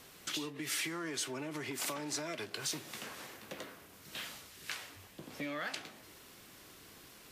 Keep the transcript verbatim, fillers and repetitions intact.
will be furious whenever he finds out it doesn't. Everything all right?